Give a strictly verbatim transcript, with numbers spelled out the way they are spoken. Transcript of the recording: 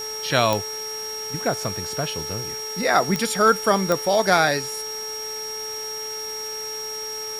show, you've got something special, don't you? Yeah, we just heard from the Fall Guys